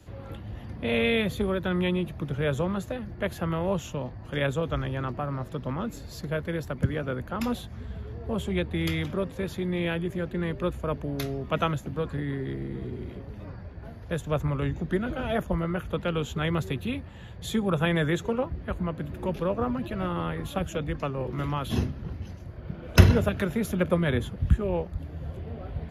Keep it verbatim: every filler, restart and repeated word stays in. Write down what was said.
Ε, σίγουρα ήταν μια νίκη που τη χρειαζόμαστε. Παίξαμε όσο χρειαζόταν για να πάρουμε αυτό το μάτς. Συγχαρητήρια στα παιδιά τα δικά μας. Όσο για την πρώτη θέση, είναι η αλήθεια ότι είναι η πρώτη φορά που πατάμε στην πρώτη θέση του βαθμολογικού πίνακα. Εύχομαι μέχρι το τέλος να είμαστε εκεί. Σίγουρα θα είναι δύσκολο. Έχουμε απαιτητικό πρόγραμμα και ένα εισάξιο αντίπαλο με εμάς, το οποίο θα κρυθεί στις λεπτομέρειες. Πιο